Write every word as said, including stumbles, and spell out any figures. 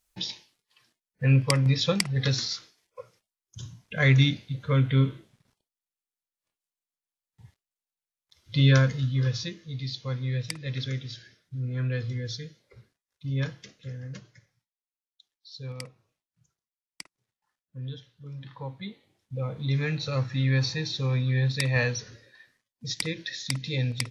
and for this one let us id equal to tr U S A. It is for U S A, that is why it is named as U S A. Tr Canada. So I'm just going to copy the elements of U S A. So U S A has state, city and zip